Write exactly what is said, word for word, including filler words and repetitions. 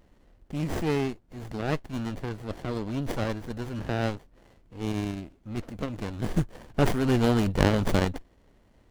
you say is lacking in terms of the Halloween side is it doesn't have a Mickey Pumpkin. That's really the only downside.